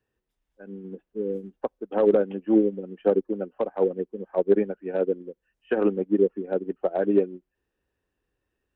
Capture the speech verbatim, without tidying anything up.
أن نستقطب هؤلاء النجوم وأن يشاركون الفرحة وأن يكونوا حاضرين في هذا الشهر المجيد وفي هذه الفعالية